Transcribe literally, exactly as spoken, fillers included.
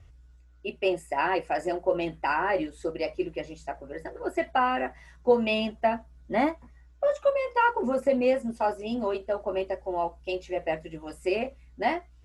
e pensar e fazer um comentário sobre aquilo que a gente está conversando, você para, comenta, né? Pode comentar com você mesmo, sozinho, ou então comenta com quem estiver perto de você, né?